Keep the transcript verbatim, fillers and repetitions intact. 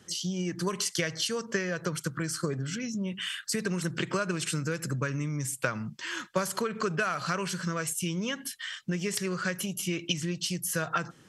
и творческие отчеты о том, что происходит в жизни, все это можно прикладывать, что называется, к больным местам. Поскольку, да, хороших новостей нет, но если вы хотите излечиться от